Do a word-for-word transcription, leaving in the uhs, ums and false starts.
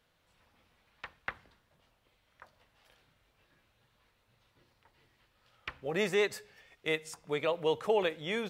What is it? It's, we got, we'll call it use